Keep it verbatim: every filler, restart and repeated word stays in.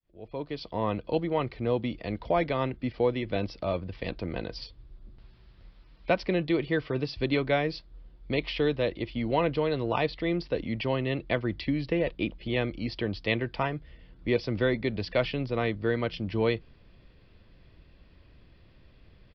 We'll focus on Obi-Wan Kenobi and Qui-Gon before the events of The Phantom Menace. That's going to do it here for this video, guys. Make sure that if you want to join in the live streams that you join in every Tuesday at eight p m Eastern Standard Time. We have some very good discussions, and I very much enjoy